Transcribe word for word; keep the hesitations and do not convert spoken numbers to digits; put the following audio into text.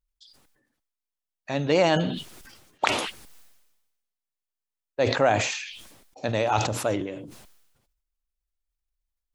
And then they crash and they're utter failure.